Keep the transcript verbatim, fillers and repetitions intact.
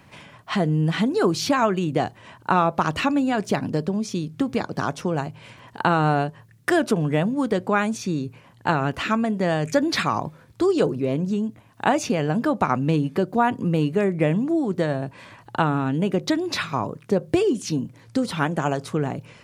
很很有效率的啊、呃，把他们要讲的东西都表达出来。呃，各种人物的关系，呃，他们的争吵都有原因，而且能够把每个关每个人物的啊、呃、那个争吵的背景都传达了出来。